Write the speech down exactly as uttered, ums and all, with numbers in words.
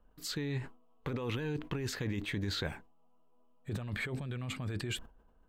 продолжают происходить чудеса. Ήταν ο πιο κοντινός μαθητής